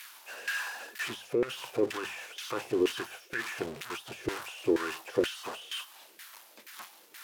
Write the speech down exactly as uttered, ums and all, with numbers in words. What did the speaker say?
His first published speculative fiction was the short story "Tristus".